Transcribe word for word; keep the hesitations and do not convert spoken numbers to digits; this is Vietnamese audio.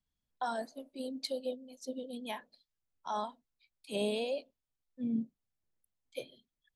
Ờ, xem phim, chơi game, nghe xem phim, nghe nhạc. Ờ, thế, ừ, thế